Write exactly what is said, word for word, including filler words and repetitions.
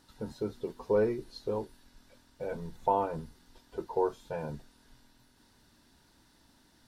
Consist of clay, silt, and fine to coarse sand.